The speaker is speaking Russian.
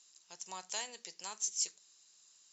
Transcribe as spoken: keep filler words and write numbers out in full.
отмотай на пятнадцать секунд